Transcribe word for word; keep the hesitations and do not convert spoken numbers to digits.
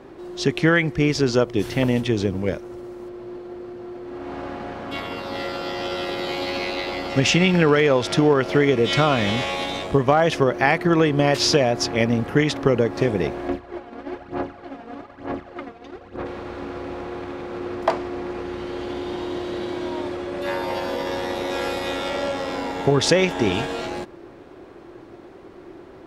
securing pieces up to ten inches in width. Machining the rails two or three at a time provides for accurately matched sets and increased productivity. For safety,